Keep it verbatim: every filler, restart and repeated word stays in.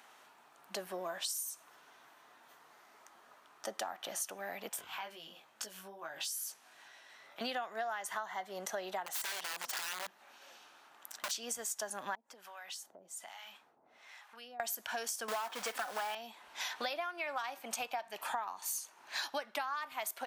Divorce. The darkest word. It's heavy. Divorce. And you don't realize how heavy until you gotta say it all the time. Jesus doesn't like divorce, they say. We are supposed to walk a different way. Lay down your life and take up the cross. What God has put